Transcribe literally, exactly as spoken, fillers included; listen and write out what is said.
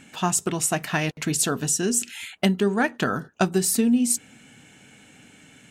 Hospital Psychiatry Services and director of the SUNY